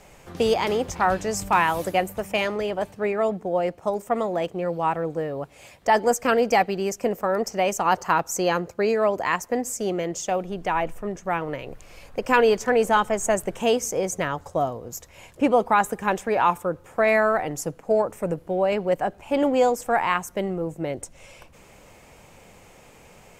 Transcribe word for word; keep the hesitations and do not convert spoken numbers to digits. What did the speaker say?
Be any charges filed against the family of a three-year-old boy pulled from a lake near Waterloo. Douglas County deputies confirmed today's autopsy on three-year-old Aspen Seaman showed he died from drowning. The county attorney's office says the case is now closed. People across the country offered prayer and support for the boy with a Pinwheels for Aspen movement.